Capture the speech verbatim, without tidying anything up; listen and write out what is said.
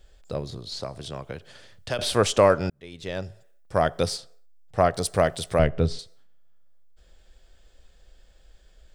that was a savage knockout. Tips for starting DJing: practice, practice, practice, practice.